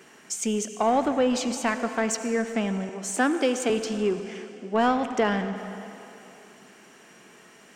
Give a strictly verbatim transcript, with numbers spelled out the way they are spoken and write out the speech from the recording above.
sees all the ways you sacrifice for your family will someday say to you, "Well done."